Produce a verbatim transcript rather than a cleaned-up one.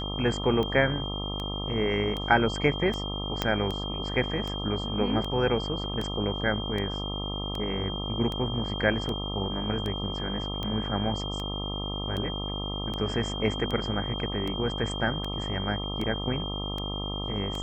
les colocan eh, a los jefes, o sea, los, los jefes, los, uh-huh. los más poderosos, les colocan pues eh, grupos musicales o, o nombres de canciones muy famosas, ¿vale? Entonces este personaje que te digo, este Stamp, que se llama Kira Queen, es